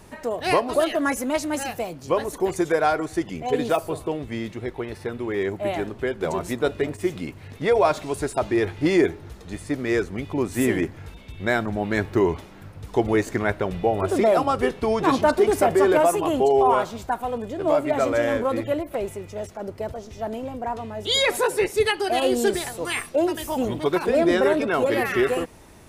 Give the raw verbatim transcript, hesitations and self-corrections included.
É, vamos, quanto mais se mexe, mais é. se fede. Vamos se considerar fede. o seguinte, é ele isso. já postou um vídeo reconhecendo o erro, pedindo é. perdão. Pedindo a vida desculpa. tem que seguir. E eu acho que você saber rir de si mesmo, inclusive, né, no momento como esse que não é tão bom tudo assim, bem. é uma virtude. Não, a gente tá tem que certo. saber levar é o seguinte, uma boa. Ó, a gente tá falando de novo e a gente leve. lembrou do que ele fez. Se ele tivesse ficado quieto, a gente já nem lembrava mais. Isso, Cecília, adorei é isso mesmo. É. Enfim, não tô defendendo aqui não, que ele fez.